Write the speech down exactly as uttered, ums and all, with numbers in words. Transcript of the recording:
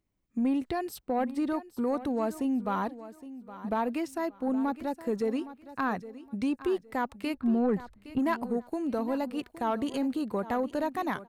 Milton Spotzero cloth washing ᱵᱟᱨ, ᱵᱟᱨᱜᱮᱥᱟᱭ ᱯᱩᱱ ᱢᱟᱱᱛᱨᱟ ᱠᱷᱟᱹᱡᱟᱹᱲᱤ ᱟᱨ ᱰᱤᱯᱤ ᱠᱟᱯᱠᱮᱠ ᱢᱳᱞᱰᱥ ᱤᱧᱟᱜ ᱦᱩᱠᱩᱢ ᱫᱚᱦᱚ ᱞᱟᱹᱜᱤᱫ ᱠᱟᱹᱣᱰᱤ ᱮᱢ ᱠᱤ ᱜᱚᱴᱟ ᱩᱛᱟᱹᱨ ᱟᱠᱟᱱᱟ ?